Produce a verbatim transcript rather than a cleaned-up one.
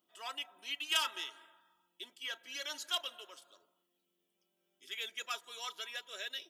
Electronic media में इनकी appearance का बंदोबस्त करो, इसलिए इनके पास कोई और जरिया तो है नहीं।